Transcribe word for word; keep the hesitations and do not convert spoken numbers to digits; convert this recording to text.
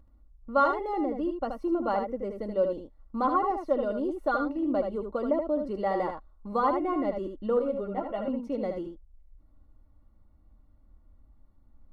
వారణా నది పశ్చిమ భారతదేశంలోని మహారాష్ట్రలోని సాంగ్లీ మరియు కొల్హాపూర్ జిల్లాల వారణా నది లోయ గుండా ప్రవహించే నది.